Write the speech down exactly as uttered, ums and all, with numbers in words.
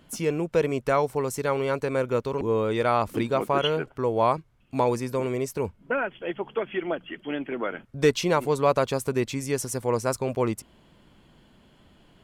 Ție nu permiteau folosirea unui antemergător? Era frig afară, ploua? M-auziți, domnul ministru? Da, ai făcut o afirmație, pune întrebarea. De cine a fost luată această decizie să se folosească un polițist?